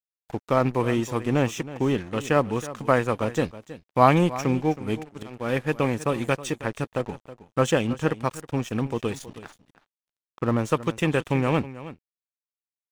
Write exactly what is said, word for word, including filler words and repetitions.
국가안보회의 십구일 러시아 모스크바에서 가진 왕이 중국 외교부장과의 회동에서 이같이 밝혔다고 러시아 인테르팍스 통신은 보도했습니다. 그러면서 푸틴 대통령은